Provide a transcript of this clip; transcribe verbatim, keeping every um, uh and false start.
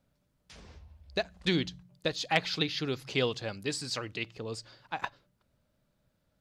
That dude, that actually should have killed him. This is ridiculous. I